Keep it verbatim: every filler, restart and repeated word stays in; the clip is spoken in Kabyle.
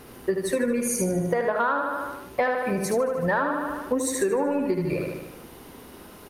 d tulmis n talɣa iɣef yettwabna usefru ilelli.